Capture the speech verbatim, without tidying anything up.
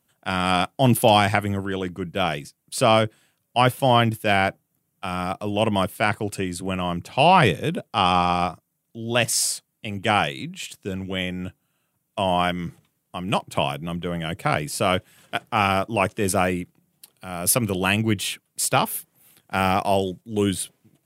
uh, on fire, having a really good day. So I find that uh, a lot of my faculties when I'm tired are less engaged than when I'm I'm not tired and I'm doing okay. So uh, like there's a uh, some of the language stuff, uh, I'll lose